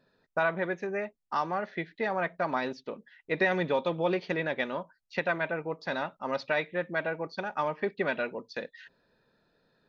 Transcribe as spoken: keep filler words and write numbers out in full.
তারা ভেবেছে যে আমার ফিফটি আমার একটা মাইলস্টোন, এতে আমি যত বলই খেলি না কেন সেটা ম্যাটার করছে না, আমার স্ট্রাইক রেট ম্যাটার করছে না, আমার ফিফটি ম্যাটার করছে।